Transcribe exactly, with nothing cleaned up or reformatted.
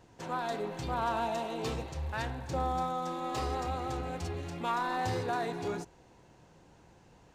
Tried and tried and thought my life was